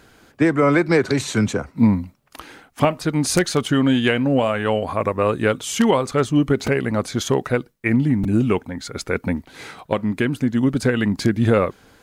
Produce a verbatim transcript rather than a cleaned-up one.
Det er blevet lidt mere trist, synes jeg. Mm. Frem til den seksogtyvende januar i år har der været i alt syvoghalvtreds udbetalinger til såkaldt endelig nedlukningserstatning. Og den gennemsnitlige udbetaling til de her